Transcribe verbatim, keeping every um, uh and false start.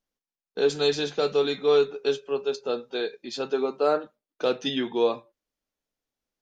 Ez naiz ez katoliko ez protestante, izatekotan, katilukoa.